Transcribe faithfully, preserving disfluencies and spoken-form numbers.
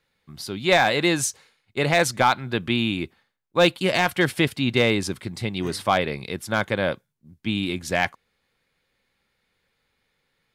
So yeah, it is. It has gotten to be like yeah, after fifty days of continuous fighting, it's not going to be exactly